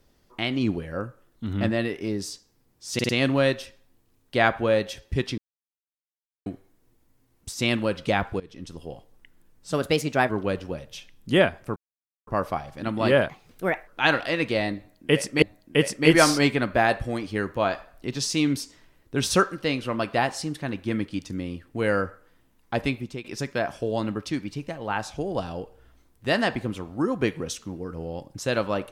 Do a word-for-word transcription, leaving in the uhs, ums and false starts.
anywhere. Mm-hmm. And then it is sand wedge, gap wedge, pitching, sand wedge, gap wedge into the hole. So it's basically driver wedge wedge. Yeah. For par five. And I'm like, yeah. I don't know. And again, it's, maybe, it's, maybe it's, I'm making a bad point here, but it just seems there's certain things where I'm like, that seems kind of gimmicky to me, where I think if you take, it's like that hole on number two. If you take that last hole out, then that becomes a real big risk reward hole instead of like